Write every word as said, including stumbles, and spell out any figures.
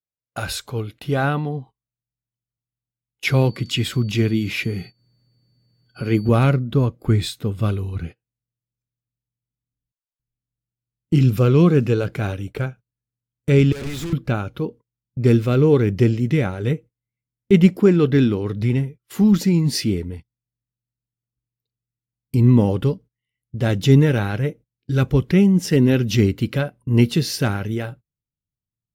ascoltiamo ciò che ci suggerisce riguardo a questo valore. Il valore della carica è il risultato del valore dell'ideale e di quello dell'ordine fusi insieme, in modo da generare la potenza energetica necessaria